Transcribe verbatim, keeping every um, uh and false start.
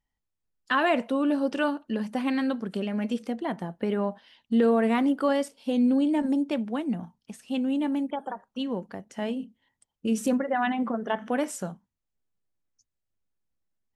A ver, tú los otros lo estás ganando porque le metiste plata, pero lo orgánico es genuinamente bueno, es genuinamente atractivo, ¿cachai? Y siempre te van a encontrar por eso.